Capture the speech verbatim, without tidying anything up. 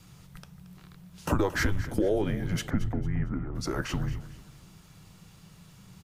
production quality. You just couldn't believe that it was actually